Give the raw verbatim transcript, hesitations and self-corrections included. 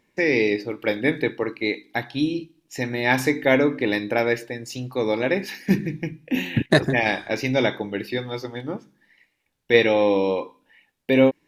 eh, sorprendente porque aquí se me hace caro que la entrada esté en cinco dólares. O sea, haciendo la conversión más o menos. Pero, pero